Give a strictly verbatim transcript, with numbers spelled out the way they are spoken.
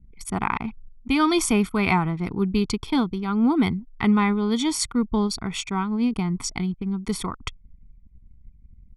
said I. The only safe way out of it would be to kill the young woman, and my religious scruples are strongly against anything of the sort.